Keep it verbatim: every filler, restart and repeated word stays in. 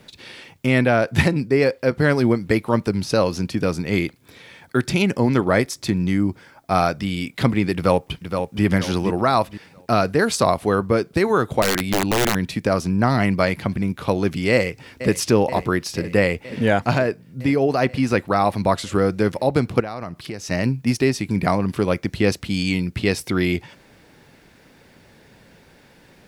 And uh, then they apparently went bankrupt themselves in two thousand eight. Etertain owned the rights to new, uh, the company that developed developed The Adventures of Little Ralph, uh, their software, but they were acquired a year later in two thousand nine by a company called Olivier that still operates today. Yeah. Uh, the old I Ps like Ralph and Boxers Road, they've all been put out on P S N these days, so you can download them for like the P S P and P S three.